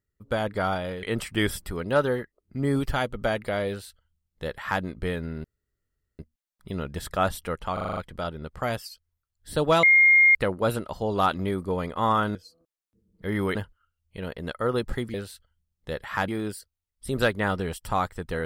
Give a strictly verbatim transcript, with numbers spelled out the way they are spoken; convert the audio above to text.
bad guy, introduced to another new type of bad guys that hadn't been, you know, discussed or talked about in the press. So while there wasn't a whole lot new going on, or you would, you know, in the early previews that had used, seems like now there's talk that there